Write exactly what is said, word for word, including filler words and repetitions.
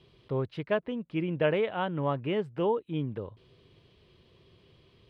ᱛᱚ ᱪᱮᱠᱟᱛᱤᱧ ᱠᱤᱨᱤᱧ ᱫᱟᱲᱮᱭᱟᱜᱼᱟ ᱱᱚᱣᱟ ᱜᱮᱥ ᱫᱚ ᱤᱧ ᱫᱚ?